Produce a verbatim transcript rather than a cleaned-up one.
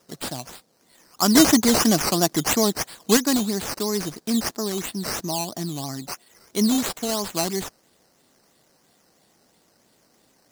itself. On this edition of Selected Shorts, we're going to hear stories of inspiration, small and large. In these tales, writers